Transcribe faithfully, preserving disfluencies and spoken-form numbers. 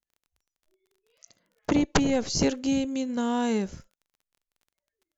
припев сергей минаев